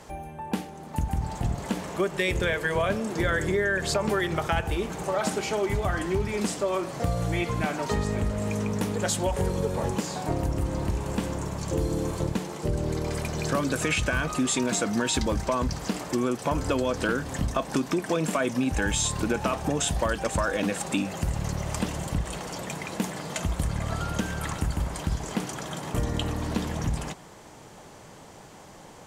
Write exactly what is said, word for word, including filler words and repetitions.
Good day to everyone. We are here somewhere in Makati for us to show you our newly installed Made Nano system. Let us walk through the parts. From the fish tank, using a submersible pump, we will pump the water up to two point five meters to the topmost part of our N F T.